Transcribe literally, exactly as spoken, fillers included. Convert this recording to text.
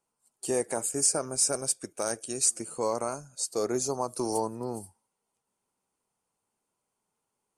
και καθίσαμε σ' ένα σπιτάκι στη χώρα στο ρίζωμα του βουνού.